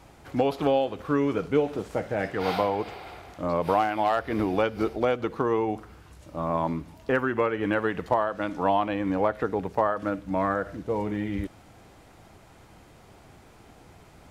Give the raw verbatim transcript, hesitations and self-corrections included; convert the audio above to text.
Most of all, the crew that built this spectacular boat, uh, Brian Larkin, who led the, led the crew, um, everybody in every department, Ronnie in the electrical department, Mark and Cody.